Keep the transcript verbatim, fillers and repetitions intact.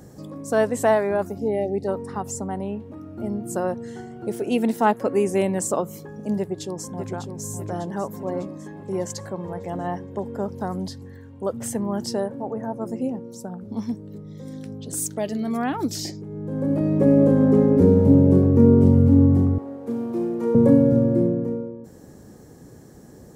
So this area over here, we don't have so many in, so if, even if I put these in as sort of individual snowdrops, then hopefully the years to come they're going to bulk up and look similar to what we have over here. So just spreading them around.